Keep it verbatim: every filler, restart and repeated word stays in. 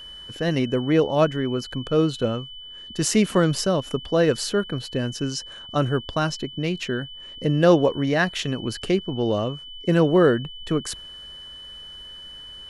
if any, the real Audrey was composed of, to see for himself the play of circumstances on her plastic nature and know what reaction it was capable of, in a word, to express